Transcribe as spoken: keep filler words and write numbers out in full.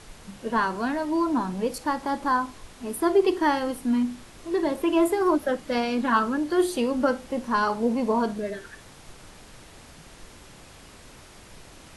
रावण वो नॉनवेज खाता था, ऐसा भी दिखाया है उसमें। मतलब ऐसे कैसे हो सकता है? रावण तो शिव भक्त था, वो भी बहुत बड़ा।